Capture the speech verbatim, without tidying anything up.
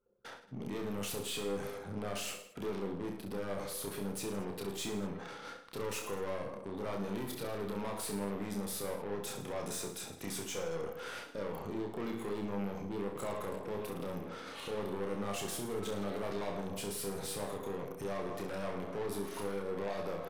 Jedino što će naš prijedlog biti da sufinanciramo trećinom troškova ugradnje lifta, ali do maksimalnog iznosa od dvadeset tisuća eura. Evo, i ukoliko imamo bilo kakav potvrdan odgovor od naših sugrađana, grad Labin će se svakako javiti na javni poziv koje je vlada